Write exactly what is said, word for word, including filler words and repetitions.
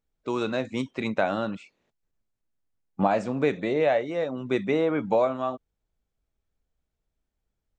toda, né? Vinte, trinta anos. Mas um bebê aí é um bebê reborn, uma-